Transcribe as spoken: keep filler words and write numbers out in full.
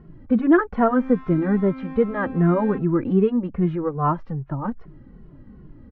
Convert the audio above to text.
Did you not tell us at dinner that you did not know what you were eating because you were lost in thought?